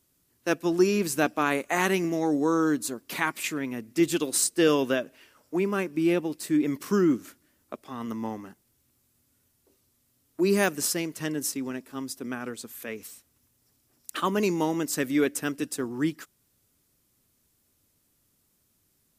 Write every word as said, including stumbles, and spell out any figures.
that believes that by adding more words or capturing a digital still that we might be able to improve upon the moment. We have the same tendency when it comes to matters of faith. How many moments have you attempted to recreate